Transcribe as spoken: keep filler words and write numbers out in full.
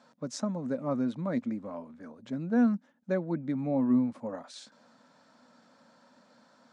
but some of the others might leave our village, and then there would be more room for us.